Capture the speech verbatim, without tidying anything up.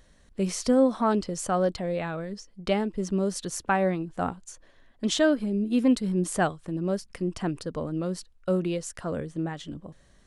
They still haunt his solitary hours, damp his most aspiring thoughts, and show him, even to himself, in the most contemptible and most odious colors imaginable.